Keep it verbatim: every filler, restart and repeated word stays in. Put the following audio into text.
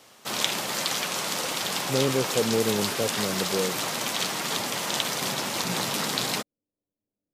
No one just had made an impression on the board.